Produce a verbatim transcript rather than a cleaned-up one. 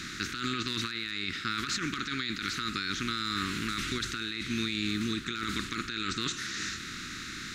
Están los dos ahí, ahí. Uh, va a ser un partido muy interesante. Es una, una apuesta en late muy, muy clara por parte de los dos.